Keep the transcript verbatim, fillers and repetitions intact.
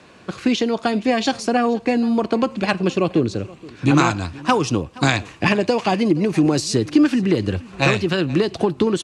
مخفيش انه قائم فيها شخص راهو كان مرتبط بحركه مشروع تونس راهو. بمعنى هاو شنو؟ اه. احنا تو قاعدين نبنيو في مؤسسات كيما في البلاد راهو. اه. في البلاد تقول تونس